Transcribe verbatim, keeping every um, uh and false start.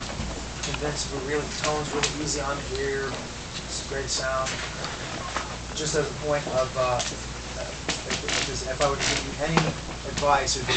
convinced we're really, the tone's really easy on the ear. It's a great sound. Just as a point of, uh, if, if I were to give you any advice, it would be